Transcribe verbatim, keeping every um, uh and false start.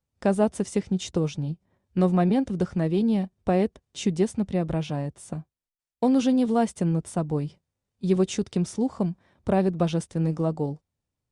казаться всех ничтожней, но в момент вдохновения поэт чудесно преображается. Он уже не властен над собой, его чутким слухом правит божественный глагол.